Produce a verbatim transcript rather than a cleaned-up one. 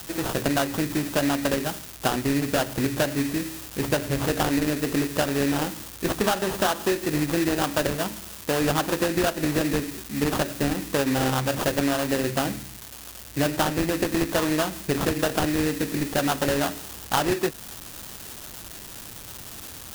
Second आज फिर click करना पड़ेगा। कांदिवली पे आप क्लिक कर दीजिए, इसका फिर से कांदिवली पे क्लिक कर देना है। इसके बाद इसका आपको एक रीजन देना पड़ेगा, तो यहाँ पर कोई भी आप रीजन दे, दे सकते हैं। तो मैं यहाँ पर सेकंड वाला दे देता हूँ। जब कांदिवली पे क्लिक करूँगा फिर से एक बार कांदिवली पे क्लिक करना पड़ेगा। आगे